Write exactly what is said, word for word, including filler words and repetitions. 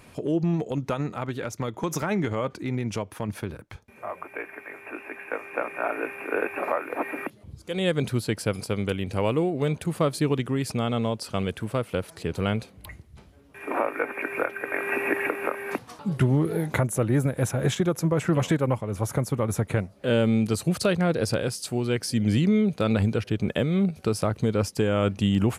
oben und dann habe ich erstmal kurz reingehört in den Job von Philipp. Scandinavian two six seven seven Berlin Tower low, wind two five zero degrees, niner knots, runway two five left, clear to land. two five left, clear to land, Scandinavian two six seven seven. Du kannst da lesen, S H S steht da zum Beispiel. Was steht da noch alles? Was kannst du da alles erkennen? Ähm, das Rufzeichen halt, S H S zwei sechs sieben sieben. Dann dahinter steht ein M. Das sagt mir, dass der die Luft